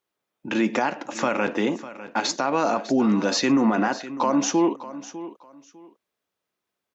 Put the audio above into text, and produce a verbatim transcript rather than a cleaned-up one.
Ricard Ferrater estava a punt de ser nomenat cònsol